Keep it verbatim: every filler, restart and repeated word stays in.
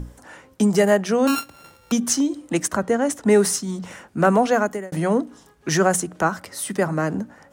Indiana Jones, E T, l'extraterrestre, mais aussi Maman, j'ai raté l'avion, Jurassic Park, Superman,